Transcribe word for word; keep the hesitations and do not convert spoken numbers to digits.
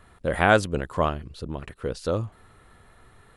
"There has been a crime," said Monte Cristo.